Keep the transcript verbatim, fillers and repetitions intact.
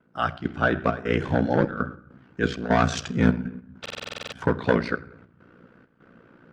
occupied by a homeowner is lost in foreclosure.